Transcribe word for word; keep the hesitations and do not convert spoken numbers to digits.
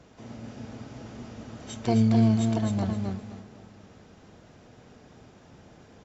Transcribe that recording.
Стальная страна.